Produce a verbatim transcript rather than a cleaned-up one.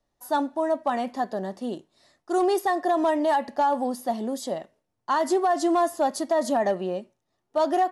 સંપૂર્ણપણે થતો નથી. કૃમિ સંક્રમણને અટકાવવું સહેલું છે. આજુબાજુમાં સ્વચ્છતા જાળવીએ, પગરખ